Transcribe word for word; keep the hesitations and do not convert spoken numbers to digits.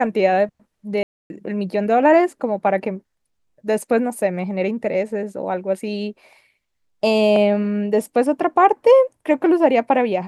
cantidad de, de el millón de dólares como para que después, no sé, me genere intereses o algo así. Em, después otra parte, creo que lo usaría para viajar.